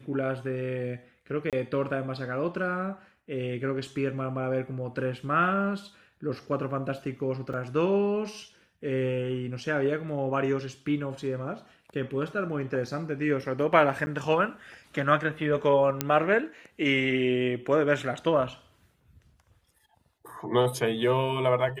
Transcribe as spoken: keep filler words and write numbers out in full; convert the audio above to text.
películas de... Creo que Thor también va a sacar otra, eh, creo que Spider-Man va a haber como tres más, Los Cuatro Fantásticos otras dos, eh, y no sé, había como varios spin-offs y demás, que puede estar muy interesante, tío, sobre todo para la gente joven que no ha crecido con Marvel y puede vérselas todas. No sé, yo la verdad que